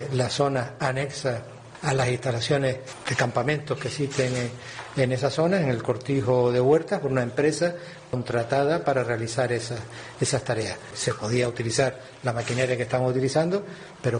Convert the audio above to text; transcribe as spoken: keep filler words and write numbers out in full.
La zona anexa a las instalaciones de campamentos que existen en, en esa zona, en el cortijo de Huertas, por una empresa contratada para realizar esas, esas tareas. Se podía utilizar la maquinaria que estamos utilizando, pero